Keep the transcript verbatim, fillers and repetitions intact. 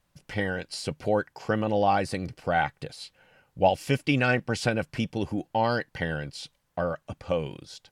parents support criminalizing the practice, while fifty-nine percent of people who aren't parents are opposed.